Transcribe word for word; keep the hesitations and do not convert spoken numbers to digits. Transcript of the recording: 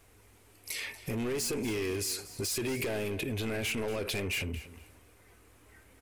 In recent years, the city gained international attention.